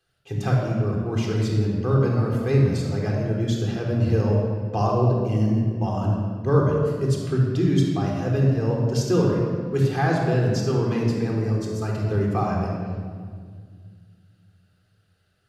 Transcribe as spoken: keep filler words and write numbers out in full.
Kentucky, where horse racing and bourbon are famous, and I got introduced to Heaven Hill Bottled in Bond Bourbon. It's produced by Heaven Hill Distillery, which has been and still remains family-owned since nineteen thirty-five. And